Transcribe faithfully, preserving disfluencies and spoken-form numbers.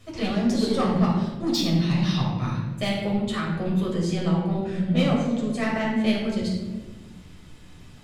台湾这个状况目前还好吧？在工厂工作的这些劳工没有付出加班费或者是